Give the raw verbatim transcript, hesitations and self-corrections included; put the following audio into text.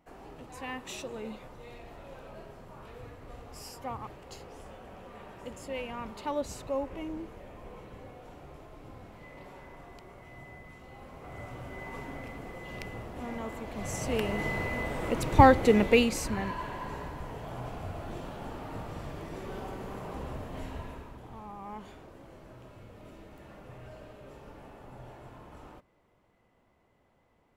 It's actually stopped. It's a um, telescoping. I don't know if you can see. It's parked in the basement. Uh,